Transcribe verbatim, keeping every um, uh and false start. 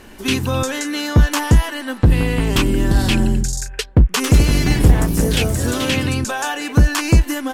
Before anyone had an opinion, didn't have to go to anybody, believed in my